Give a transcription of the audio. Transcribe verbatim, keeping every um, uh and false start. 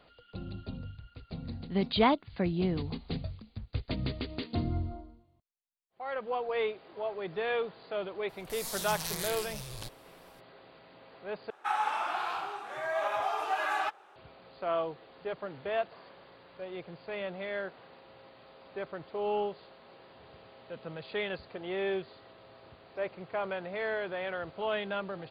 The jet for you. Part of what we what we do so that we can keep production moving. This is so different bits that you can see in here, different tools that the machinists can use. They can come in here, they enter employee number,